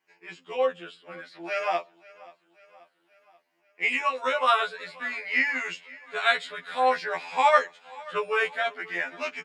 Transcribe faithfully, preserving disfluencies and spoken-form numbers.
is gorgeous when it's lit up. And you don't realize it's being used to actually cause your heart to wake up again. Look at